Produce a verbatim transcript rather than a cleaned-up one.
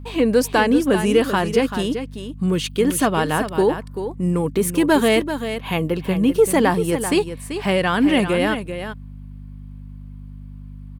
ہندوستانی وزیر خارجہ کی مشکل سوالات کو نوٹس کے بغیر ہینڈل کرنے کی صلاحیت سے حیران رہ گیا۔